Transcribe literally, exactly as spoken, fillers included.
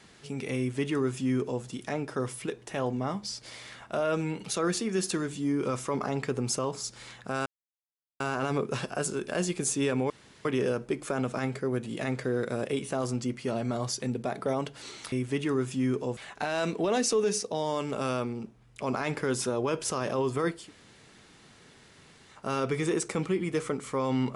Making a video review of the Anker Fliptail mouse. Um, so I received this to review uh, from Anker themselves, uh, and I'm a, as as you can see, I'm already a big fan of Anker with the Anker uh, eight thousand D P I mouse in the background. A video review of. Um, when I saw this on um, on Anker's uh, website, I was very curious uh, because it is completely different from